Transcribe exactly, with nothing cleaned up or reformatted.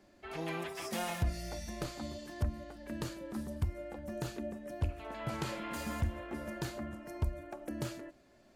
pour ça.